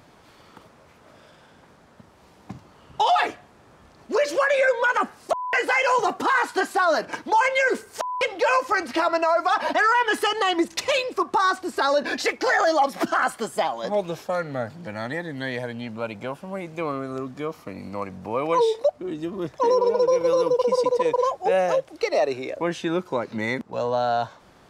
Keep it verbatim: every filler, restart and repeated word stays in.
Oi! Which one of you motherfuckers ate all the pasta salad? My new f***ing girlfriend's coming over and her M S N name is King for pasta salad. She clearly loves pasta salad. Hold the phone, mate, Benani. I didn't know you had a new bloody girlfriend. What are you doing with a little girlfriend, you naughty boy? What's she... Give her a little kissy too. Uh, Get out of here. What does she look like, man? Well, uh,